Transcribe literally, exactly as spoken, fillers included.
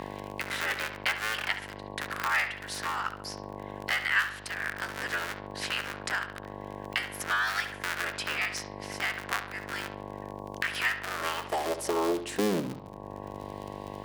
including every effort to quiet her sobs. Then after a little, she looked up, and smiling through her tears, said brokenly, "I can't believe that it's all true."